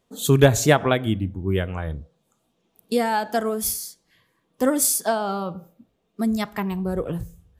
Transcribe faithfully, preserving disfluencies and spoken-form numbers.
sudah siap lagi di buku yang lain? Ya terus terus uh, menyiapkan yang baru lah.